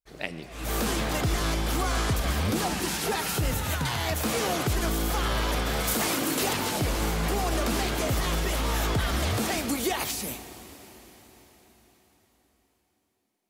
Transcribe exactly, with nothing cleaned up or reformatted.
Ennyi. Reaction.